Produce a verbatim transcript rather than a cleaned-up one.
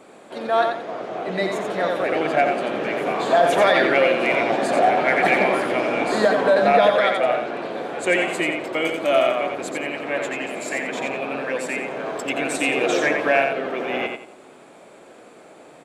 Nut, it makes it careful. It always happens on the big fish. That's right. You're really leaning on something. Everything wants to come loose. Yeah, you got that. So you can see both the, both the spinning and conventional use the same machine within the Reel C. You can see the straight grab over the